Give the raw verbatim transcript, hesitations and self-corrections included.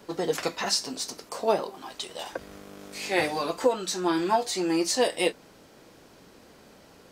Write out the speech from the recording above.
a bit of capacitance to the coil when I do that. Okay, well according to my multimeter it